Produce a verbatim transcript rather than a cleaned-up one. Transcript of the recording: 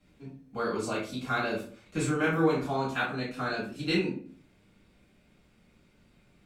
where it was like he kind of, because remember when Colin Kaepernick kind of, he didn't,